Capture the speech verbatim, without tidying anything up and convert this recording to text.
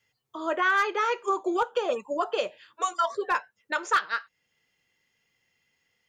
เออได้ได้เออกูว่าเก๋กูว่าเก๋มึงเราคือแบบน้ำสังอะ